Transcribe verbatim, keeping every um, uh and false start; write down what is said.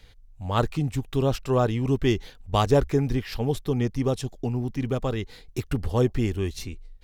মার্কিন যুক্তরাষ্ট্র আর ইউরোপে বাজারকেন্দ্রিক সমস্ত নেতিবাচক অনুভূতির ব্যাপারে একটু ভয় পেয়ে রয়েছি।